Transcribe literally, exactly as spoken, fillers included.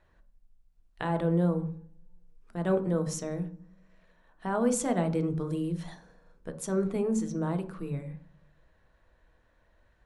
I don't know. I don't know, sir. I always said I didn't believe, but some things is mighty queer.